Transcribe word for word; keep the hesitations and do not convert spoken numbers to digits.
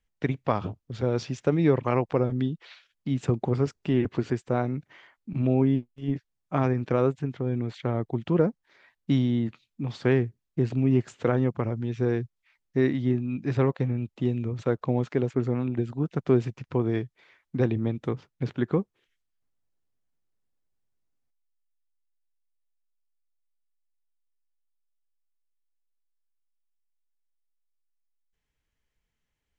tripa, o sea, sí está medio raro para mí y son cosas que pues están muy adentradas dentro de nuestra cultura y no sé, es muy extraño para mí ese, eh, y en- es algo que no entiendo, o sea, cómo es que a las personas les gusta todo ese tipo de, de alimentos, ¿me explico?